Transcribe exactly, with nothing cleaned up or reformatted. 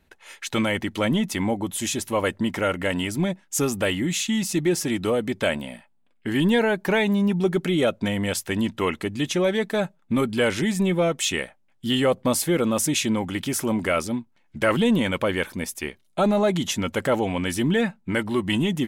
что на этой планете могут существовать микроорганизмы, создающие себе среду обитания. Венера — крайне неблагоприятное место не только для человека, но для жизни вообще. Ее атмосфера насыщена углекислым газом, давление на поверхности аналогично таковому на Земле на глубине